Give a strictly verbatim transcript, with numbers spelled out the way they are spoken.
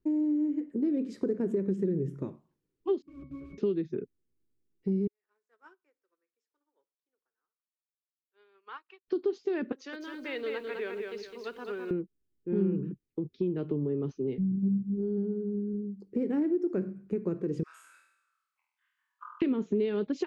えー、で、メキシコで活躍してるんですか？そうそうです。へえ。あ、じゃあマーケットがメキシコの方が大きいのかな？うん、マーケットとしてはやっぱ中南米の中ではメキシコが多分、ううん。ん、大きいんだと思いますうーね。ん。え、ライブとか結構あったりします？来てますね。私